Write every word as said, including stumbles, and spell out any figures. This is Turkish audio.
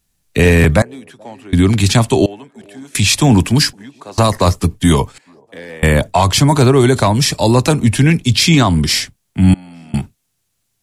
Ee, ben de ütü kontrol ediyorum. Geçen hafta oğlum ütüyü fişte unutmuş. Büyük kaza atlattık diyor. Ee, akşama kadar öyle kalmış. Allah'tan ütünün içi yanmış. Hmm.